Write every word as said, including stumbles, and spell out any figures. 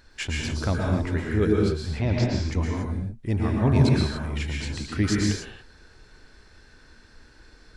of complementary goods enhance the enjoyment. Inharmonious combinations decrease it.